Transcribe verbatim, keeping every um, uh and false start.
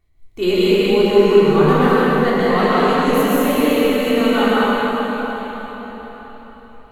தேர்வு